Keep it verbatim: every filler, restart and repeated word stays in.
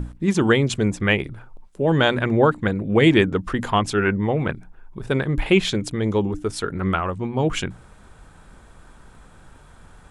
These arrangements made, foremen and workmen waited the preconcerted moment, with an impatience mingled with a certain amount of emotion.